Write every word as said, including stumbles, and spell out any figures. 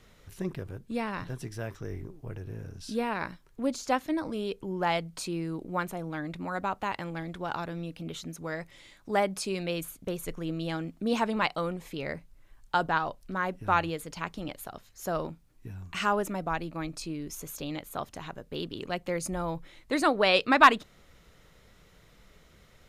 Think of it. Yeah. That's exactly what it is. Yeah. Which definitely led to, once I learned more about that and learned what autoimmune conditions were, led to basically me own me having my own fear about my yeah. body is attacking itself. So yeah. how is my body going to sustain itself to have a baby? Like there's no there's no way my body